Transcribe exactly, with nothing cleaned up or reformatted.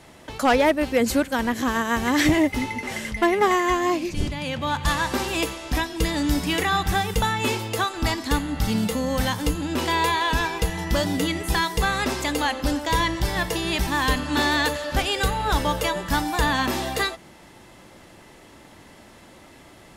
ขอย้ายไปเปลี่ยนชุดก่อนนะคะบ๊ายบายชื่อได้บ่อายครั้งหนึ่งที่เราเคยไปท่องเดินทำกินภูลังกาเบิ่งหินสากบ้านจังหวัดบึงกาฬเมื่อปีผ่านมาไปน้อบอกแก้มคำว่า